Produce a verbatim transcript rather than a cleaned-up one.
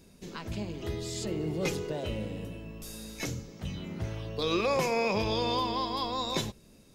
I can't say what's bad, but Lord,